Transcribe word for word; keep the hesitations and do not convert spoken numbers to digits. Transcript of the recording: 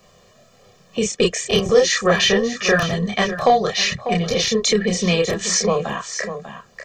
He speaks English, Russian, German, and Polish, in addition to his native Slovak.